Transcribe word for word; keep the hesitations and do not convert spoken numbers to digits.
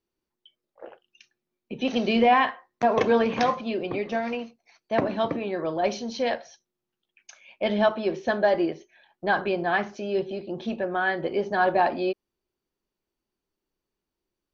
If you can do that, that will really help you in your journey. That will help you in your relationships. It'll help you if somebody is not being nice to you, if you can keep in mind that it's not about you.